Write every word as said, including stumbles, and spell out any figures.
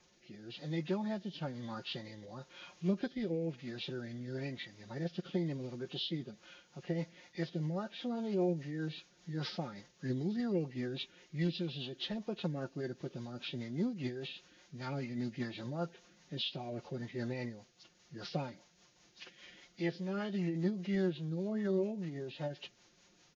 gears, and they don't have the tiny marks anymore, look at the old gears that are in your engine. You might have to clean them a little bit to see them. Okay? If the marks are on the old gears, you're fine. Remove your old gears, use those as a template to mark where to put the marks in your new gears. Now your new gears are marked, install according to your manual. You're fine. If neither your new gears nor your old gears have